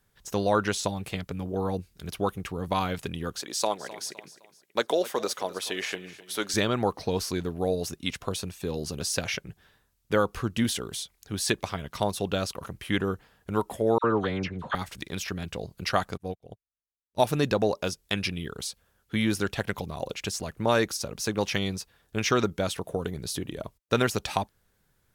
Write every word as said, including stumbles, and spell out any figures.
It's the largest song camp in the world, and it's working to revive the New York City songwriting scene. My goal for this conversation is to examine more closely the roles that each person fills in a session. There are producers who sit behind a console desk or computer and record, arrange, and craft the instrumental and track the vocal. Often they double as engineers who use their technical knowledge to select mics, set up signal chains, and ensure the best recording in the studio. Then there's the top.